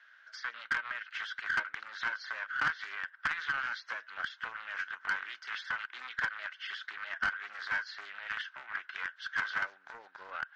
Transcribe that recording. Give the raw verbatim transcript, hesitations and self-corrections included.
некоммерческих организаций Абхазии призвана стать мостом между правительством и некоммерческими организациями республики, сказал Голгола.